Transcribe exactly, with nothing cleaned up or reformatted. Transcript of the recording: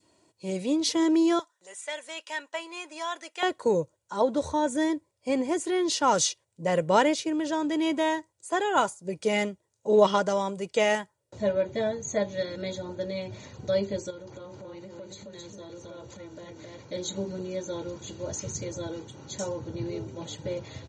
هێڤین شامیۆ لەسەر vê کەمپەینê diyar dike ku ew dixwazin hin hizrên şaş derbarê şîrmijandinê de sererast bikin û wiha dewam dike. Perwerde ser mejandinê dayîkê zarok ra xwayî xwe zarok ra peyber ji bo bûniyê zarok ji bo esasiyê zarok çawa bûnî wê baş bê